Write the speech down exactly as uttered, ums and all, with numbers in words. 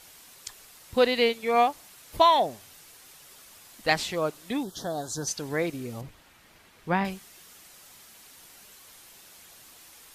Put it in your phone. That's your new transistor radio, right?